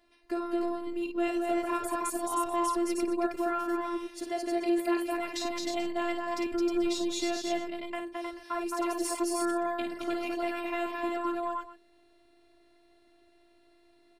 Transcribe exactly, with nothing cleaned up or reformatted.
Go and meet with the outside office where we work from, so that there is that connection and that deep relationship. And, and, and, and I used to have this store in the clinic like I had, you know,